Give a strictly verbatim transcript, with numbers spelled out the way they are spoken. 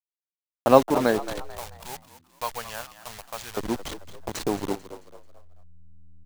En el torneig, el club va guanyar en la fase de grups el seu grup.